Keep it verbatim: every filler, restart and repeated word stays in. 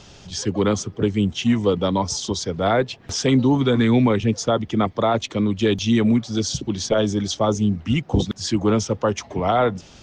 de segurança preventiva da nossa sociedade. Sem dúvida nenhuma, a gente sabe que na prática, no dia a dia, muitos desses policiais eles fazem bicos de segurança particular.